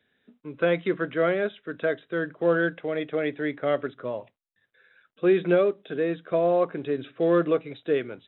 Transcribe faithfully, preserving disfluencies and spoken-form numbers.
And thank you for joining us for Tech's third quarter twenty twenty-three conference call. Please note, today's call contains forward-looking statements.